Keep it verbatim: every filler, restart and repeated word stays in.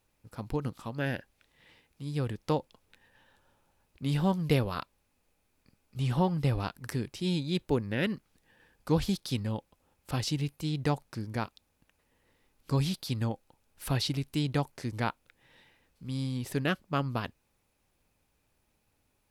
คำพูดของเขามานิโยรุโตะนิฮงเดวะนิฮงเดวะคือที่ญี่ปุ่นนั้นโกฮิกิโนะฟาซิลิตี้ด็อกกะโกฮิกิโนะฟาซิลิตี้ด็อกกะมีสุนัขบำบัด